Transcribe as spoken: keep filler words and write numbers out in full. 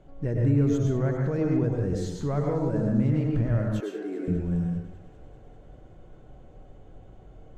that deals directly with a struggle that many parents are dealing with.